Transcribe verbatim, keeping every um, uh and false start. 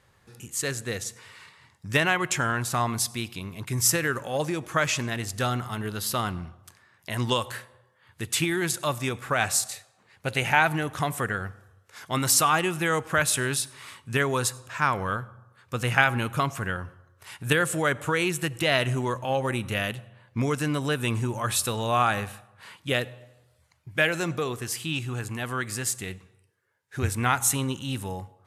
It says this, "Then I returned," Solomon speaking, "and considered all the oppression that is done under the sun. And look, the tears of the oppressed, but they have no comforter. On the side of their oppressors there was power, but they have no comforter. Therefore I praise the dead who are already dead, more than the living who are still alive. Yet better than both is he who has never existed, who has not seen the evil,